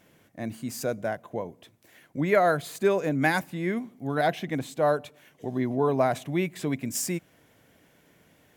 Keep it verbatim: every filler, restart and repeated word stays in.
and he said that quote. We are still in Matthew. We're actually going to start where we were last week so we can see